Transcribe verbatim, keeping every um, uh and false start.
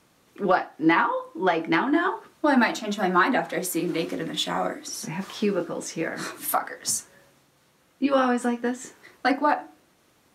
What, now? Like now now? Well, I might change my mind after I see you naked in the showers. I have cubicles here. Fuckers. You always like this? Like what?